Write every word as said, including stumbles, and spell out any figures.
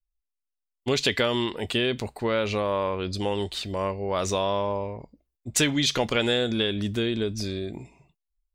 Moi, j'étais comme, ok, pourquoi, genre, il y a du monde qui meurt au hasard? Tu sais, oui, je comprenais l'idée, là, du...